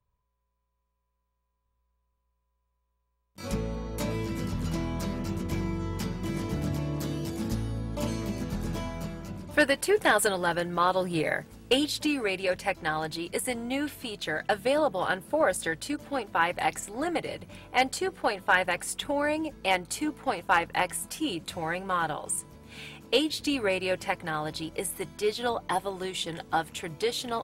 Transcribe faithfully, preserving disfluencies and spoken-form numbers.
For the two thousand eleven model year, H D radio technology is a new feature available on Forester two point five X Limited and two point five X Touring and two point five X T Touring models. H D radio technology is the digital evolution of traditional